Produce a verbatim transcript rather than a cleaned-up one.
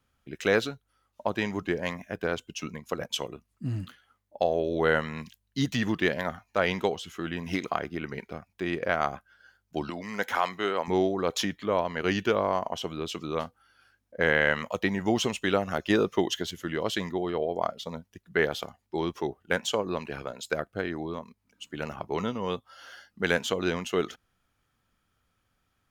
eller klasse, og det er en vurdering af deres betydning for landsholdet. Mm. Og øhm, i de vurderinger, der indgår selvfølgelig en hel række elementer. Det er volumen af kampe og mål og titler og meritter og så videre, så videre. Øhm, og det niveau, som spilleren har ageret på, skal selvfølgelig også indgå i overvejelserne. Det kan være sig både på landsholdet, om det har været en stærk periode, om spillerne har vundet noget med landsholdet eventuelt.